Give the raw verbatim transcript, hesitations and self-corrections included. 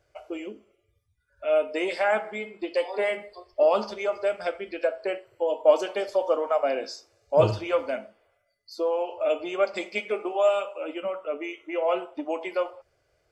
to you. Uh, they have been detected, all three of them have been detected for positive for coronavirus, all mm. three of them. So uh, we were thinking to do a, uh, you know, we, we all devotees of